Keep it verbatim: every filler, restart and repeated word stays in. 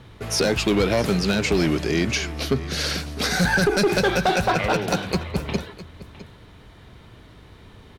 It's actually what happens naturally with age. Oh.